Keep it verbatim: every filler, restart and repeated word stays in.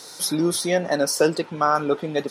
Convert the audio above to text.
Lucian and a Celtic man looking at a